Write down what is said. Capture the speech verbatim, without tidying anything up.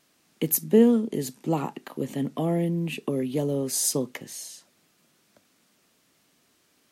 Its bill is black with an orange or yellow sulcus.